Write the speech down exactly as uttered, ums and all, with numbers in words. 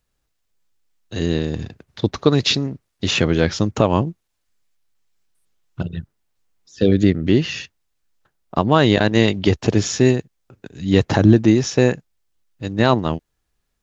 Ee, tutkun için iş yapacaksın, tamam. Hani sevdiğim bir iş. Ama yani getirisi yeterli değilse e, ne anlamı?